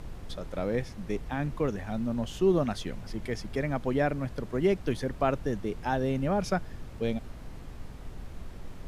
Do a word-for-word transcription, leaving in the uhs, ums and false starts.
a través de Anchor dejándonos su donación. Así que si quieren apoyar nuestro proyecto y ser parte de A D N Barça, pueden